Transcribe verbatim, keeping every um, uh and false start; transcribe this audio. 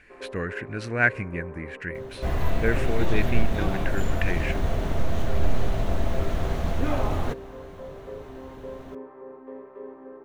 Distortion is lacking in these dreams, therefore they need no interpretation.